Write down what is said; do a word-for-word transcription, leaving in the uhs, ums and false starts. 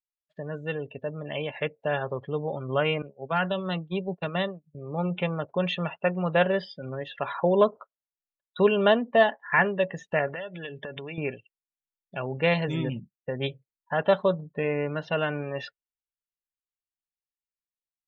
تنزل الكتاب من أي حتة، هتطلبه أونلاين، وبعد ما تجيبه كمان ممكن ما تكونش محتاج مدرس إنه يشرحهولك طول ما أنت عندك استعداد للتدوير أو جاهز إمم. للحتة دي. هتاخد مثلًا